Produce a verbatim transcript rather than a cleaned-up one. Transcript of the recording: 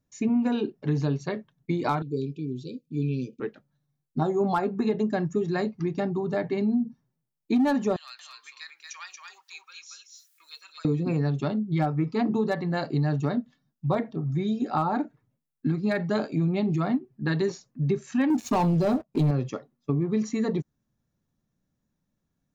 single result set, we are going to use a union operator. Now you might be getting confused, like we can do that in inner join also. We can join two tables together by using an inner join. Yeah, we can do that in the inner join, but we are looking at the union join that is different from the inner join. So we will see the difference.